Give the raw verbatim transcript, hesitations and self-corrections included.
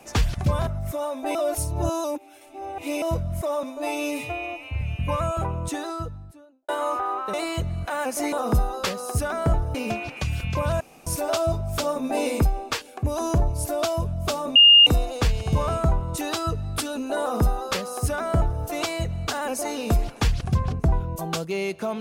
One for me, ooh, here for me. Want you to know that I see there's something. One slow for me, move slow for me. Want you to know there's something I see. I'ma get come.